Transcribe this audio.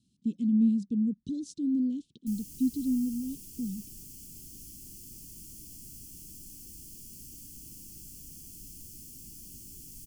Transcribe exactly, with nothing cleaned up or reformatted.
The enemy has been repulsed on the left and defeated on the right flank.